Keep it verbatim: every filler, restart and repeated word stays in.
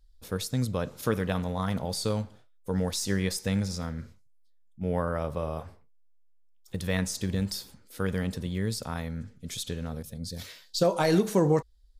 first things, but further down the line also for more serious things as I'm more of a advanced student further into the years, I'm interested in other things. Yeah. So I look forward